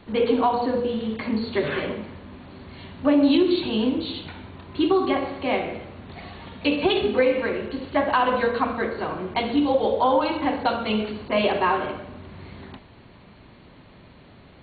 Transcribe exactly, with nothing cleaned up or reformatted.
they can also be constricting. When you change, people get scared. It takes bravery to step out of your comfort zone, and people will always have something to say about it.